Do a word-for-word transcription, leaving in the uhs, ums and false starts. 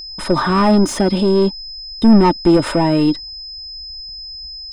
"Fly," said he. "Do not be afraid."